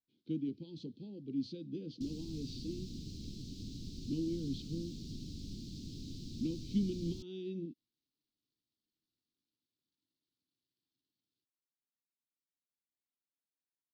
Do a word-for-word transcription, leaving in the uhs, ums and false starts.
Could the Apostle Paul, but he said this, no eye has seen, no ear has heard, no human mind